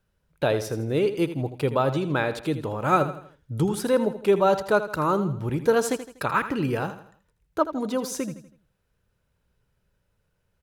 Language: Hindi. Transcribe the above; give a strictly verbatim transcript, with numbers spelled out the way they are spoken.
टाइसन ने एक मुक्केबाजी मैच के दौरान दूसरे मुक्केबाज का कान बुरी तरह से काट लिया तब मुझे उससे